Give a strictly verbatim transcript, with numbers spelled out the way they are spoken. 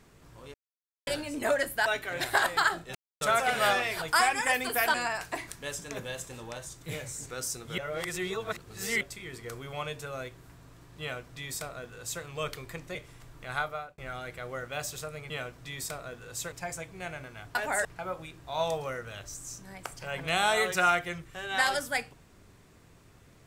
Oh yeah. I didn't even notice that. Like our thing. Talking about like patent pending, patent. Best in the best in the West. Yes. Best in the best. Yeah, because yeah, two years ago we wanted to like, you know, do some a, a certain look and we couldn't think. You know, how about, you know, like I wear a vest or something and, you know, do some, a, a certain text, like, no, no, no, no. How about we all wear vests? Nice. Like, now you're talking. That was like